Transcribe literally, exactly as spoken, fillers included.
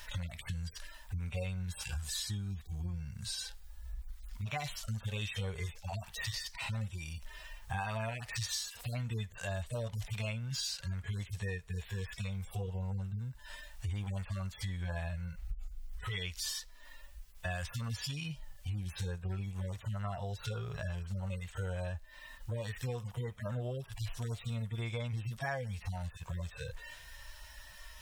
connections and games have soothed wounds. My guest on today's show is Arctis Kennedy. Uh, Arctis founded uh, Fairbutter Games and created the, the first game, Fallen London. He went on to um, create uh, Summersea. He was uh, the lead writer on that also. Uh, was nominated for a Writers Guild of Great Britain Award for disability in a video game. He's a very talented writer.